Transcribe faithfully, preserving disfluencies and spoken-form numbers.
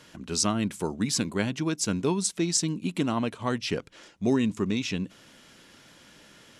designed for recent graduates and those facing economic hardship. More information